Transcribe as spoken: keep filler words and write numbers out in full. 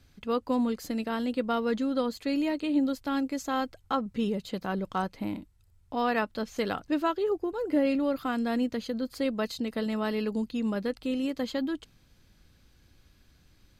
Network को मुल्क से निकालने के बावजूद ऑस्ट्रेलिया के हिंदुस्तान के साथ अब भी अच्छे ताल्लुकात हैं। और अब तफसीलात। वफाकी हुकूमत घरेलू और खानदानी तशद्दुद से बच निकलने वाले लोगों की मदद के लिए तशद्दुद